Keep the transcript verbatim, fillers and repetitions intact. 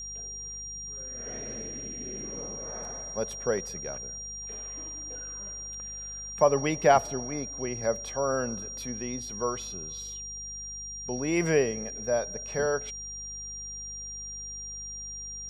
Let's pray together. Father, week after week we have turned to these verses, believing that the character